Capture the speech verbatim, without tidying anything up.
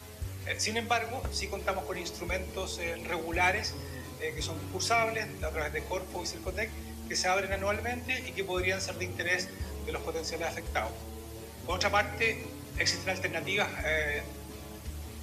Sin embargo, sí contamos con instrumentos eh, regulares eh, que son cursables a través de Corfo y Cercotec, que se abren anualmente y que podrían ser de interés de los potenciales afectados. Por otra parte, existen alternativas eh,